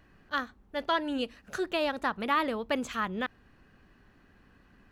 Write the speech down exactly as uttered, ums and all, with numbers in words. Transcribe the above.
อะในตอนนี้คือแกยังจับไม่ได้เลยว่าเป็นฉันน่ะ